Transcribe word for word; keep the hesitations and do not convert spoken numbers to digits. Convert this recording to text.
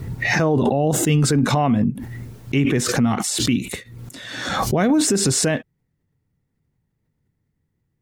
held all things in common, Apis cannot speak. Why was this ascent?